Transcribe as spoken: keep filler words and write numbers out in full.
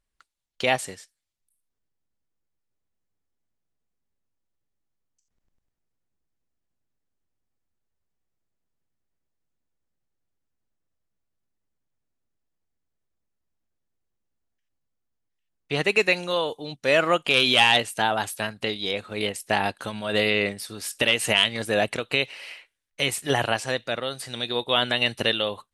¿Qué haces? Fíjate que tengo un perro que ya está bastante viejo y está como de en sus trece años de edad. Creo que es la raza de perros, si no me equivoco, andan entre los